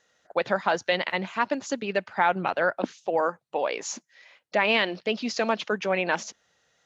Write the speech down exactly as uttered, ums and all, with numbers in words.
with her husband and happens to be the proud mother of four boys. Diane, thank you so much for joining us.